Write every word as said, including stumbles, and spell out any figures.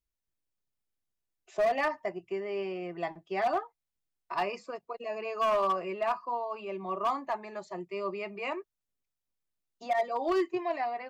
sola hasta que quede blanqueada. A eso después le agrego el ajo y el morrón, también lo salteo bien bien. Y a lo último le agrego